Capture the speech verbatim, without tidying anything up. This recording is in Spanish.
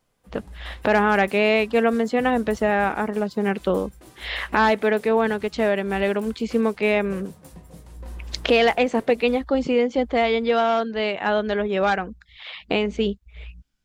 Pero ahora que, que lo mencionas, empecé a, a relacionar todo. Ay, pero qué bueno, qué chévere. Me alegro muchísimo que, mm, que la- esas pequeñas coincidencias te hayan llevado a donde, a donde los llevaron en sí.